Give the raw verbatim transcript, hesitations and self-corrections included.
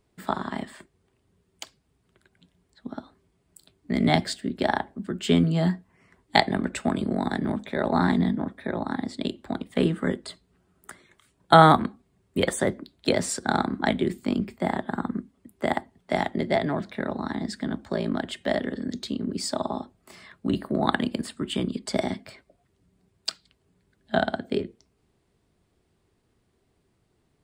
five as well. And then next we got Virginia at number twenty-one. North Carolina. North Carolina is an eight-point favorite. Um, yes, I guess um, I do think that um, that that that North Carolina is going to play much better than the team we saw week one against Virginia Tech. Uh, they